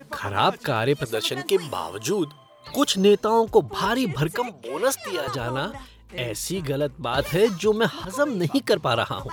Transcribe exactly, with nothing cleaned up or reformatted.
खराब कार्य प्रदर्शन के बावजूद कुछ नेताओं को भारी भरकम बोनस दिया जाना ऐसी गलत बात है जो मैं हज़म नहीं कर पा रहा हूँ।